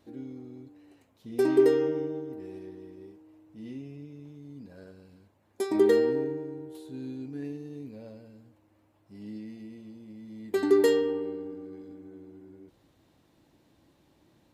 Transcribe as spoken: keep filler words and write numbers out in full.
るきれいな娘がいる。